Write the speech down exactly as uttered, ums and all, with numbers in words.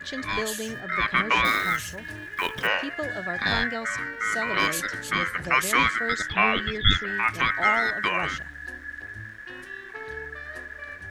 ancient building of the Commercial Council, the people of Arkhangelsk celebrate with the very first New Year tree in all of Russia.